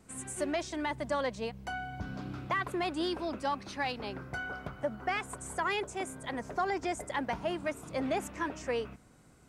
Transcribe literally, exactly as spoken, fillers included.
Submission methodology. That's medieval dog training. The best scientists and ethologists and behaviorists in this country